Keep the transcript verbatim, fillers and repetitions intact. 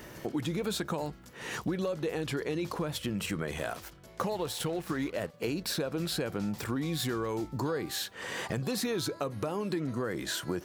Would you give us a call? We'd love to answer any questions you may have. Call us toll-free at eight seven seven, three zero, GRACE. And this is Abounding Grace with